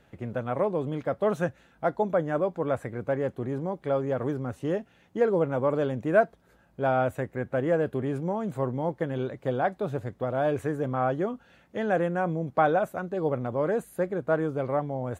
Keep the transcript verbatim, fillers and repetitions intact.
de Quintana Roo dos mil catorce, acompañado por la secretaria de Turismo, Claudia Ruiz Massieu, y el gobernador de la entidad. La Secretaría de Turismo informó que, en el, que el acto se efectuará el seis de mayo en la Arena Moon Palace ante gobernadores, secretarios del ramo estatal